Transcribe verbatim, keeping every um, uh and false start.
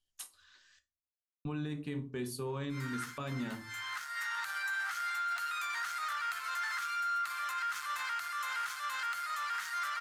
Mole que empezó en España.